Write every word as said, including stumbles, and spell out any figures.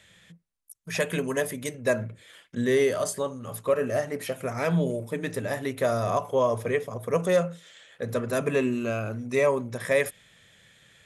بشكل منافي جدا لاصلا افكار الاهلي بشكل عام وقيمه الاهلي كاقوى فريق في افريقيا. انت بتقابل الانديه وانت خايف